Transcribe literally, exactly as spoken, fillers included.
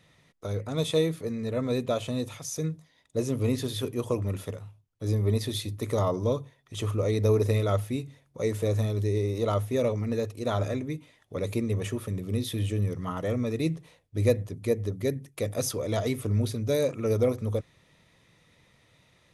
طيب انا شايف ان ريال مدريد عشان يتحسن لازم فينيسيوس يخرج من الفرقه. لازم فينيسيوس يتكل على الله، يشوف له اي دوري تاني يلعب فيه واي فرقه تانية يلعب فيها، رغم ان ده تقيل على قلبي. ولكني بشوف ان فينيسيوس جونيور مع ريال مدريد بجد بجد بجد كان اسوأ لعيب في الموسم ده، لدرجه انه كان